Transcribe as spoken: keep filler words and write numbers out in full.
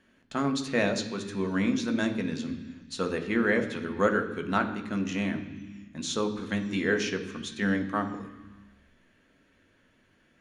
Tom's task was to arrange the mechanism so that hereafter the rudder could not become jammed, and so prevent the airship from steering properly.